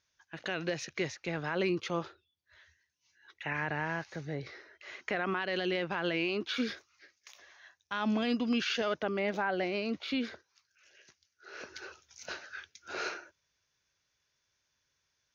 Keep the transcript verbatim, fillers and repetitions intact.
A cara dessa aqui, essa aqui é valente, ó. Caraca, velho. Aquela amarela ali é valente. A mãe do Michel também é valente.